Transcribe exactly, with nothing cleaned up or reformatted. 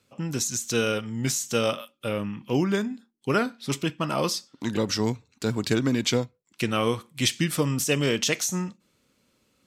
Das ist der Mister Ähm, Olin, oder? So spricht man aus. Ich glaube schon. Der Hotelmanager. Genau. Gespielt von Samuel Jackson.